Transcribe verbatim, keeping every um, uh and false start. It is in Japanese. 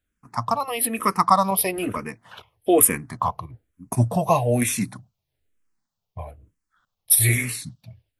宝の泉か宝の仙人かで、宝泉って書く。ここが美味しいと。はい。ぜひ。